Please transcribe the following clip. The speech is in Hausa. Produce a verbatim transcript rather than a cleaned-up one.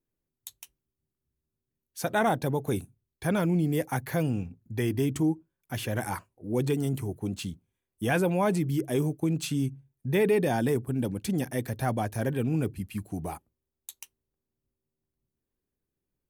Sadara ta bakwai tana nuni ne akan daidaito a shari'a wajen yanke hukunci. Ya zama wajibi a yi hukunci daidai da laifin da mutum ya aikata ba tare da nuna fifiko ba.